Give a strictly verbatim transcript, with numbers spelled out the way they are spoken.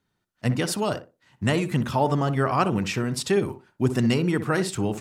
And guess what? Now you can call them on your auto insurance too with the Name Your Price tool